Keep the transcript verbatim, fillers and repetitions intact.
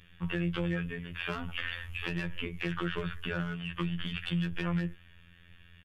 territorial des médecins, c'est-à-dire qu'il y a quelque chose, qu'il y a un dispositif qui ne permet